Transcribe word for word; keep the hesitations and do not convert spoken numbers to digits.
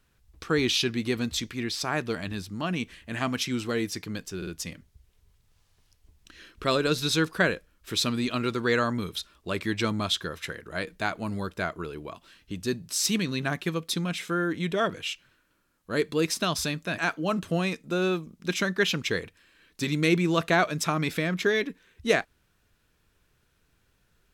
praise should be given to Peter Seidler and his money and how much he was ready to commit to the team. Preller does deserve credit for some of the under-the-radar moves, like your Joe Musgrove trade, right? That one worked out really well. He did seemingly not give up too much for Yu Darvish, right? Blake Snell, same thing. At one point, the, the Trent Grisham trade. Did he maybe luck out in Tommy Pham trade? Yeah.